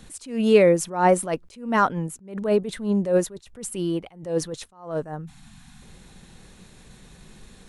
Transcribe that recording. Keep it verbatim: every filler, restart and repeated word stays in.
These two years rise like two mountains midway between those which precede and those which follow them.